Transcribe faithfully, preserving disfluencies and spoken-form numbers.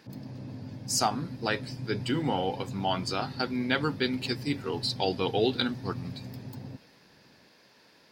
Some, like the Duomo of Monza, have never been cathedrals, although old and important.